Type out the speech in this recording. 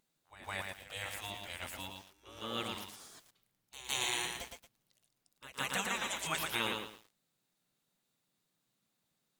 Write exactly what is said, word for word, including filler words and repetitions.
with beautiful, beautiful models. And I don't know what to feel